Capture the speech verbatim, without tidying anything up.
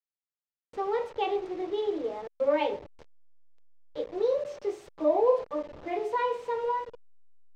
So let's get into the video. Great. It means to scold or criticize someone